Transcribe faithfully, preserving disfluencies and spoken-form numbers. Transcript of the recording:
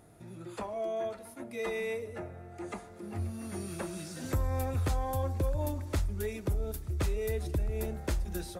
Hard to forget. Mm, it's a long, hard road, a rough edge land to the sun.